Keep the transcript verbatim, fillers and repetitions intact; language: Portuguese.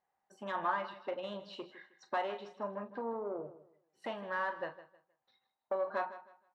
Assim, a mais diferente, as paredes estão muito sem nada. Colocar